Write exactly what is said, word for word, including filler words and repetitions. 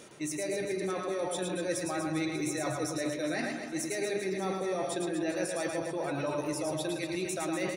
इसके अगले पेज में आपको ऑप्शन मिलेगा स्मार्ट ब्रेक, इसे आपको सिलेक्ट करना है। इसके अगले पेज में आपको ऑप्शन मिल जाएगा स्वाइप अप टू अनलॉक, इस ऑप्शन के ठीक सामने